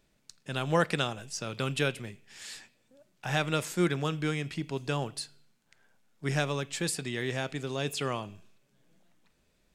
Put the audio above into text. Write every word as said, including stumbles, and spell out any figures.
And I'm working on it, so don't judge me. I have enough food, and one billion people don't. We have electricity. Are you happy the lights are on?